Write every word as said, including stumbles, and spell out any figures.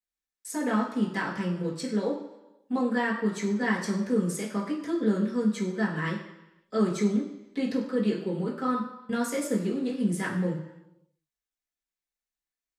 Sau đó thì tạo thành một chiếc lỗ. Mông ga của chú gà trống thường sẽ có kích thước lớn hơn chú gà mái. Ở chúng, tùy thuộc cơ địa của mỗi con, nó sẽ sở hữu những hình dạng mồng.